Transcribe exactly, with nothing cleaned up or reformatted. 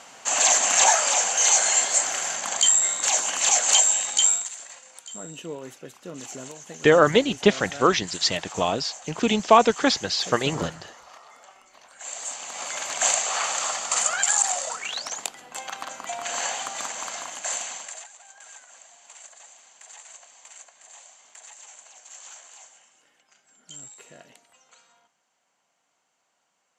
Not even sure what we're supposed to do on this level. I think there are many different versions of Santa Claus, including Father Christmas from England. Okay.